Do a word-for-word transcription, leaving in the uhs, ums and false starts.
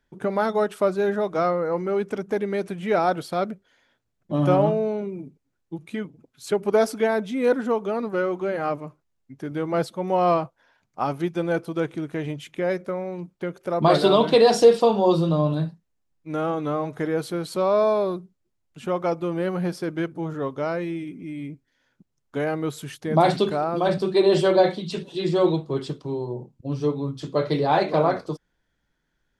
O que eu mais gosto de fazer é jogar, é o meu entretenimento diário, sabe? Aham. Então, o que se eu pudesse ganhar dinheiro jogando, velho, eu ganhava, entendeu? Mas como a, a vida não é tudo aquilo que a gente quer, então tenho que Mas tu trabalhar, não né? queria ser famoso, não, né? Não, não, queria ser só jogador mesmo, receber por jogar e, e ganhar meu sustento Mas em tu, mas casa. tu queria jogar que tipo de jogo, pô? Tipo, um jogo tipo aquele Aika lá que Mano, tu.